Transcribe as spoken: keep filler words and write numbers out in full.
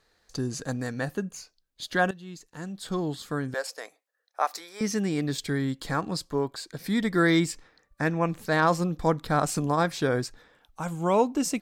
and their methods, strategies, and tools for investing. After years in the industry, countless books, a few degrees, and one thousand podcasts and live shows, I've rolled this